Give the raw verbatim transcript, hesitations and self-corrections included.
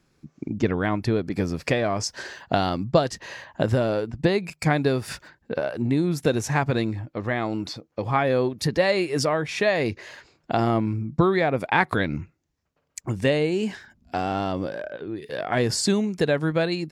get around to it because of chaos. Um, but the the big kind of uh, news that is happening around Ohio today is our Shea um, brewery out of Akron. They, um, I assume that everybody